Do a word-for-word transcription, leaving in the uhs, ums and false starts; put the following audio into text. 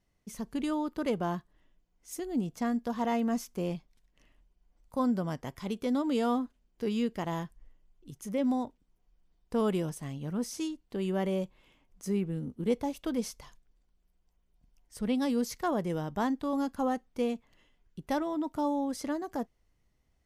酌量を取ればすぐにちゃんと払いまして、今度また借りて飲むよと言うから、いつでも棟梁さんよろしいと言われ、ずいぶん売れた人でした。それが吉川では番頭が変わって、伊太郎の顔を知らなかった。